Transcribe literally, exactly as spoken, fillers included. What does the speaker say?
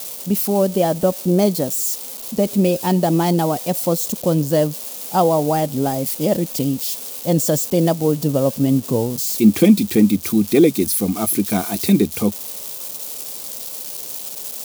before they adopt measures that may undermine our efforts to conserve our wildlife heritage and sustainable development goals. In twenty twenty-two, delegates from Africa attended talks